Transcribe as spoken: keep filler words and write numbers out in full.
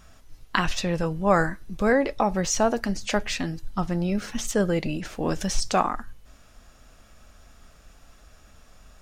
After the war, Byrd oversaw the construction of a new facility for the "Star".